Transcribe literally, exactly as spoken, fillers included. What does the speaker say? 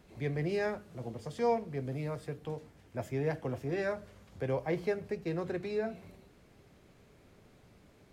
bienvenida la conversación, bienvenida, ¿cierto?, las ideas con las ideas, pero hay gente que no trepida